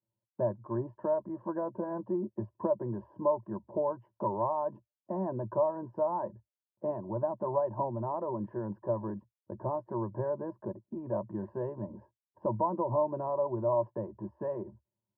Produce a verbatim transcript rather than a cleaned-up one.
That grease trap you forgot to empty is prepping to smoke your porch, garage, and the car inside. And without the right home and auto insurance coverage, the cost to repair this could eat up your savings. So bundle home and auto with Allstate to save.